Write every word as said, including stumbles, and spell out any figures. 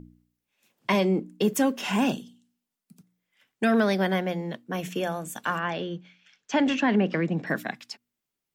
And it's okay. Normally when I'm in my feels, I tend to try to make everything perfect.